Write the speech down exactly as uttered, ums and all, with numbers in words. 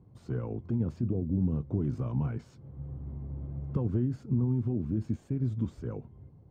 céu tenha sido alguma coisa a mais. Talvez não envolvesse seres do céu,